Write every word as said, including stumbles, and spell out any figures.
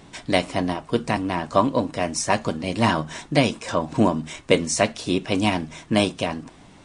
และคณะผู้ต่างหน้าขององค์การสากลในลาวได้เข้าร่วมเป็นสักขีพยานในการ